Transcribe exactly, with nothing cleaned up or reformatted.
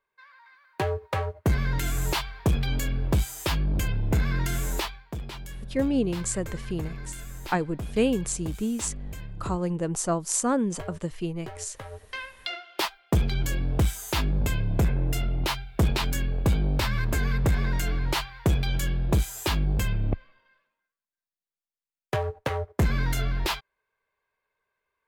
Your meaning, said the phoenix. I would fain see these, calling themselves sons of the phoenix.